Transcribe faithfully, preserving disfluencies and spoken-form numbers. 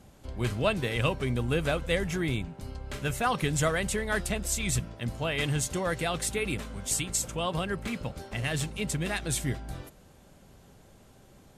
with one day hoping to live out their dream. The Falcons are entering our tenth season and play in historic Elk Stadium, which seats twelve hundred people and has an intimate atmosphere.